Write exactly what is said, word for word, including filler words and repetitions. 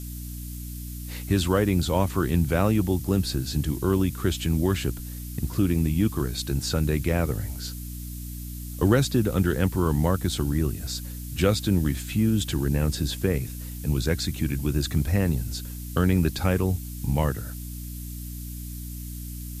His writings offer invaluable glimpses into early Christian worship, including the Eucharist and Sunday gatherings. Arrested under Emperor Marcus Aurelius, Justin refused to renounce his faith and was executed with his companions, earning the title martyr.